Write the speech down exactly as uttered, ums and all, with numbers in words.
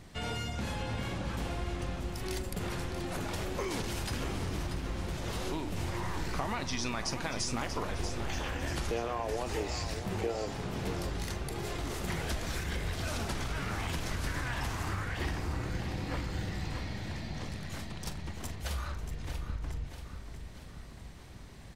Ooh, Carmine's using like some kind of sniper rifle. Yeah, no, I want his gun.